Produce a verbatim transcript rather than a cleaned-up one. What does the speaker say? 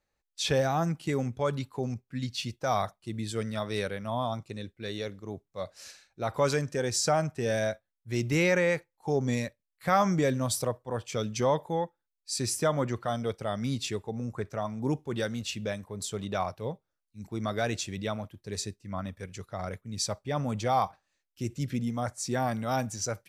c'è anche un po' di complicità che bisogna avere, no? Anche nel player group. La cosa interessante è vedere come cambia il nostro approccio al gioco se stiamo giocando tra amici o comunque tra un gruppo di amici ben consolidato, in cui magari ci vediamo tutte le settimane per giocare, quindi sappiamo già che tipi di mazzi hanno, anzi sappiamo